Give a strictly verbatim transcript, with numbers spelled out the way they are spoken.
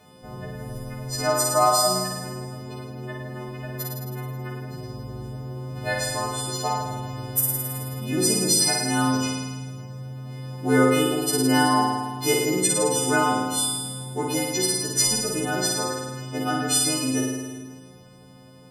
Using this technology, we're able to now get into those realms, or get just at the tip of the iceberg, and understanding that